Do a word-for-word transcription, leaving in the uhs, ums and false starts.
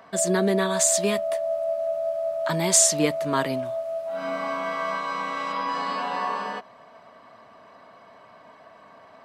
znamenala svět a ne svět Marinu.